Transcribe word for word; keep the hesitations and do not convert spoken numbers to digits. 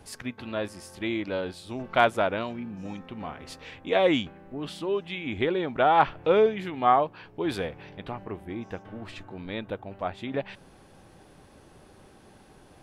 Escrito nas Estrelas, O Casarão e muito mais. E aí, gostou de relembrar Anjo Mal? Pois é, então aproveita, curte, comenta, compartilha.